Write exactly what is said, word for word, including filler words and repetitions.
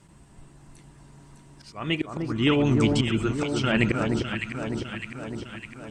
Schwammige Formulierungen wie diese finden schon eine ganze